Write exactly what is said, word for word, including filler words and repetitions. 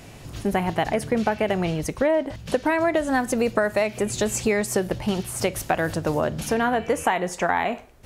Since I have that ice cream bucket, I'm going to use a grid. The primer doesn't have to be perfect, it's just here so the paint sticks better to the wood. So now that this side is dry,